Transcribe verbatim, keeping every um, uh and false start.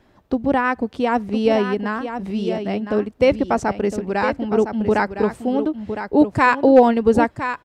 do buraco que havia buraco aí na via, né? Então ele teve via, que passar né? por esse então, buraco, um buraco, um buraco profundo. Um buraco o, ca o ônibus, o, ca